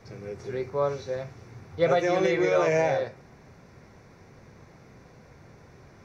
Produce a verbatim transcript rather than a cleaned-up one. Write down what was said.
Three quarters, yeah. Yeah, but, but you leave it off, yeah.